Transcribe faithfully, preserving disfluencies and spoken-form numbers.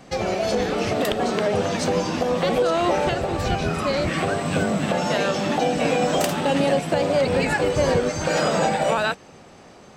Daniela está aí, voilà.